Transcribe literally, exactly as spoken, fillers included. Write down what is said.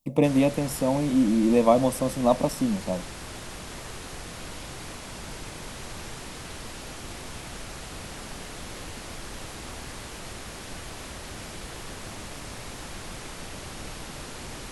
e prender a atenção e, e levar a emoção assim lá pra cima, sabe?